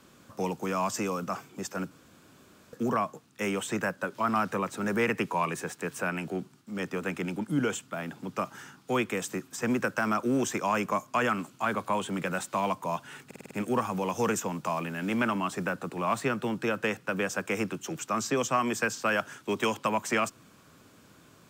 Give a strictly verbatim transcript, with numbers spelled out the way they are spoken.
polkuja, asioita, mistä nyt ura ei ole sitä, että aina ajatellaan, että se menee vertikaalisesti, että sä niin kuin meet jotenkin niin kuin ylöspäin, mutta oikeasti se, mitä tämä uusi aika, ajan aikakausi, mikä tästä alkaa, niin urahan voi olla horisontaalinen. Nimenomaan sitä, että tulee asiantuntijatehtäviä, sä kehityt substanssiosaamisessa ja tulet johtavaksi